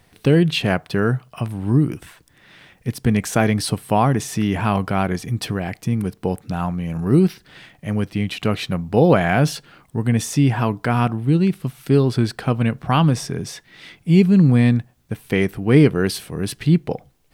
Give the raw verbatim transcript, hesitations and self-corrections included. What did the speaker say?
third chapter of Ruth. It's been exciting so far to see how God is interacting with both Naomi and Ruth. And with the introduction of Boaz, we're going to see how God really fulfills his covenant promises, even when the faith wavers for his people.